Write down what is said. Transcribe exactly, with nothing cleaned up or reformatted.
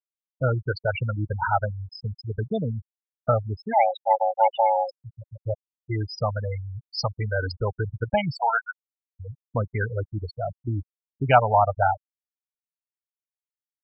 uh, discussion that we've been having since the beginning of the series is summoning something that is built into the bang sword, like here, like we discussed. We we got a lot of that